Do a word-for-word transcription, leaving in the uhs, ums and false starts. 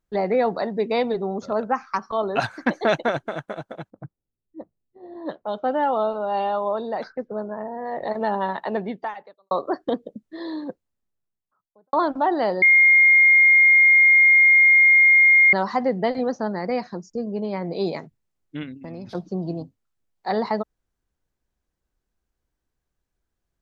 العيدية وبقلب جامد ومش هوزعها خالص. اخدها و- واقول لا شكرا، انا انا انا دي بتاعتي خلاص. وطبعا بقى ال- لو حد اداني مثلا عيدية خمسين جنيه، يعني ايه يعني؟ يعني ايه م- خمسين جنيه؟ اقل حاجة.